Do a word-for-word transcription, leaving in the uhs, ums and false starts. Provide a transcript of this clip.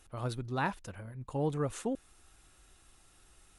Her husband laughed at her and called her a fool.